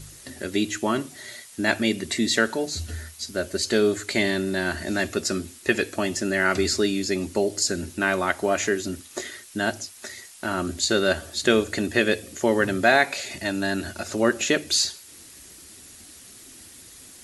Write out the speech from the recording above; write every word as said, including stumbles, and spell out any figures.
of each one, and that made the two circles so that the stove can, uh, and I put some pivot points in there, obviously using bolts and nylock washers and nuts, um, so the stove can pivot forward and back, and then athwart ships.